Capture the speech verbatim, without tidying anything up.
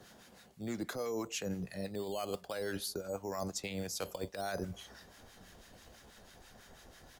knew the coach and, and knew a lot of the players uh, who were on the team and stuff like that. And